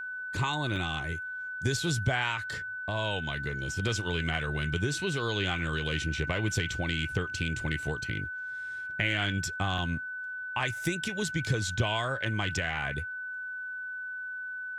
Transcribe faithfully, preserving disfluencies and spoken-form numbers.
Colin and I, this was back, oh my goodness, it doesn't really matter when, but this was early on in a relationship. I would say twenty thirteen, twenty fourteen. And um, I think it was because Dar and my dad